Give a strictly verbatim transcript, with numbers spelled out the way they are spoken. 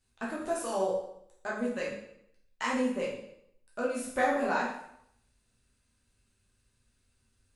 I confess all, everything, anything. Only spare my life.